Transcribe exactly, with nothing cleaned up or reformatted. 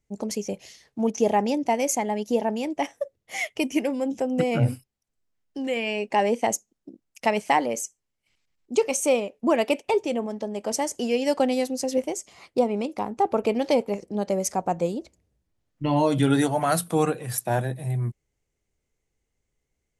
¿cómo se dice? Multiherramienta de esa, la Vicky herramienta, que tiene un montón de, de cabezas, cabezales. Yo qué sé, bueno, que él tiene un montón de cosas y yo he ido con ellos muchas veces y a mí me encanta, porque no te, cre- no te ves capaz de ir. No, yo lo digo más por estar en